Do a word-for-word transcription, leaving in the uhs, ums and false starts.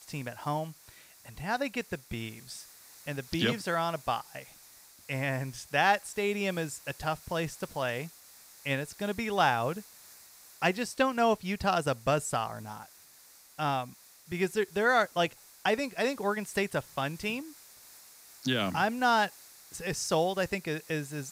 team at home, and now they get the Beavs, and the Beavs yep. are on a bye, and that stadium is a tough place to play, and it's going to be loud. I just don't know if Utah is a buzzsaw or not, um, because there there are like I think I think Oregon State's a fun team. Yeah, I'm not as sold. I think as as